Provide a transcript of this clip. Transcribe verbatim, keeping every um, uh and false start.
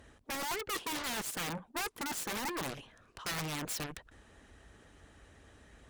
"Well, maybe he has some. We'll do some anyway," Polly answered.